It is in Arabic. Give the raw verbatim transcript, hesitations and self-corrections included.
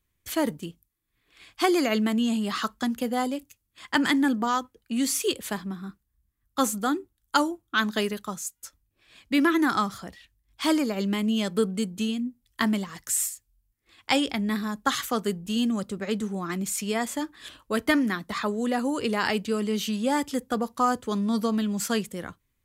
فردي. هل العلمانية هي حقاً كذلك؟ أم أن البعض يسيء فهمها قصداً أو عن غير قصد؟ بمعنى آخر، هل العلمانية ضد الدين أم العكس؟ أي أنها تحفظ الدين وتبعده عن السياسة وتمنع تحوله إلى أيديولوجيات للطبقات والنظم المسيطرة.